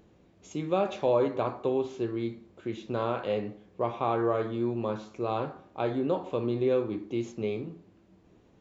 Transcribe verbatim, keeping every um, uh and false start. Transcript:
Siva Choy Dato Sri Krishna and Rahayu Mahzam are you not familiar with these name